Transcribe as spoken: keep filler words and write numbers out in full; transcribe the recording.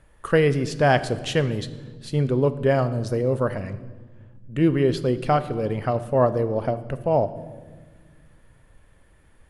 Crazy stacks of chimneys seem to look down as they overhang, dubiously calculating how far they will have to fall.